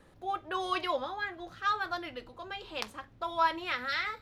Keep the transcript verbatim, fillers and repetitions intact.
กูดูอยู่เมื่อวานกูเข้ามาตอนดึกๆกูก็ไม่เห็นสักตัวเนี่ยฮะ